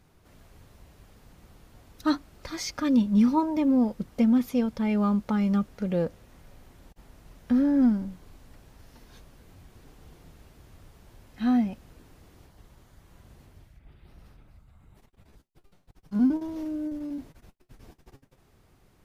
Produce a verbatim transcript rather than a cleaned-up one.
あ、確かに日本でも売ってますよ、台湾パイナップル。うん。はい。うーん。